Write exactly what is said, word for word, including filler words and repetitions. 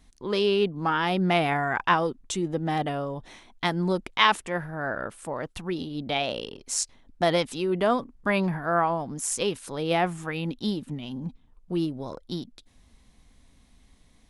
lead my mare out to the meadow and look after her for three days. But if you don't bring her home safely every evening, we will eat